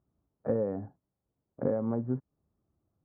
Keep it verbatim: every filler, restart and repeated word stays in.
É, é, mas